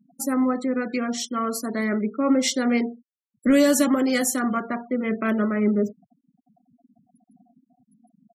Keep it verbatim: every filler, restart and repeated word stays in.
امواج رادیو آشنا صدای امریکا میشنوین. رویا زمانی هستم با تقدیم برنامه امروز.